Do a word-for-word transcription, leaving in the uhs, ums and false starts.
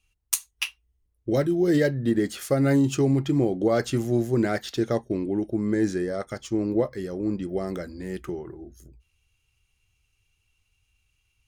Waliwo eyaddira ekifaananyi ky'omutima ogwa kivuuvu n'akiteeka kungulu ku mmeeza eya kacungwa eyawundibwa nga neetooloovu.